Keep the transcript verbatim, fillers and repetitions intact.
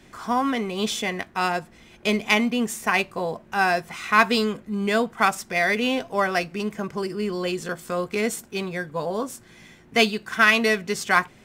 culmination of an ending cycle of having no prosperity or like being completely laser focused in your goals that you kind of distract.